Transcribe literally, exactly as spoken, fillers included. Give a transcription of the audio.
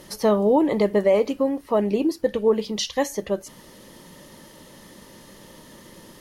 Testosteron in der Bewältigung von lebensbedrohlichen Stresssituationen